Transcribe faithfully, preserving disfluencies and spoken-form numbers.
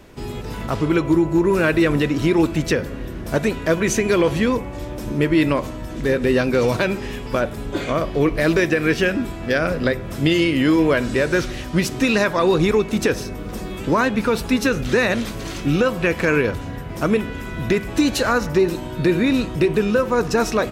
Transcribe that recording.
Apabila guru-guru ada yang menjadi hero teacher, I think every single of you, maybe not the, the younger one, but uh, old elder generation, yeah, like me, you, and the others, we still have our hero teachers. Why? Because teachers then love their career. I mean, they teach us, they they really they, they love us just like